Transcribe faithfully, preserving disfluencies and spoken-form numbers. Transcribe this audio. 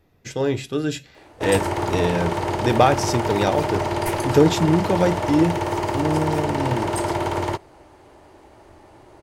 questões, todos os é, é, debates assim, que estão em alta, então a gente nunca vai ter um